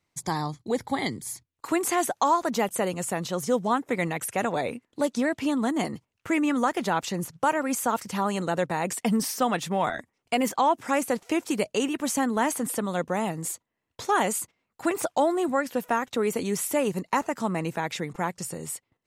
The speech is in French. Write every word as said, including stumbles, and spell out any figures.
style with Quince. Quince has all the jet-setting essentials you'll want for your next getaway, like European linen, premium luggage options, buttery soft Italian leather bags, and so much more. And is all priced at fifty to eighty percent less than similar brands. Plus, Quince only works with factories that use safe and ethical manufacturing practices.